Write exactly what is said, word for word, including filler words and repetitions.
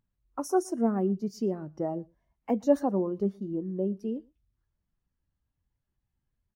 Os oes rhaid i ti adael, edrych ar ôl dy hun, neu di?